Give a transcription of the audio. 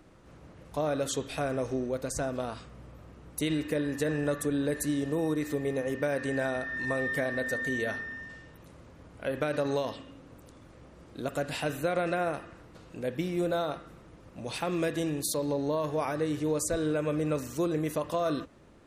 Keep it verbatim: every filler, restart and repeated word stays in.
قال سبحانه وتسامى: تلك الجنة التي نورث من عبادنا من كان تقيا. عباد الله، لقد حذرنا نبينا محمد صلى الله عليه وسلم من الظلم فقال: